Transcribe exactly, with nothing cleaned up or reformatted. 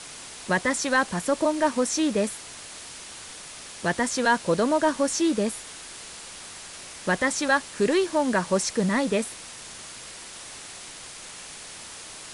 私はパソコンが欲しいです。私は子供が欲しいです。私は古い本が欲しくないです。